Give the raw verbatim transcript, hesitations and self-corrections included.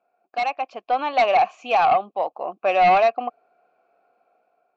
cara cachetona le agraciaba un poco, pero ahora como